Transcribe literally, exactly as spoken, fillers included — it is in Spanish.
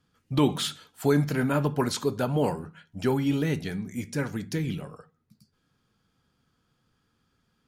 Dux fue entrenado por Scott D'Amore, Joey Legend y Terry Taylor.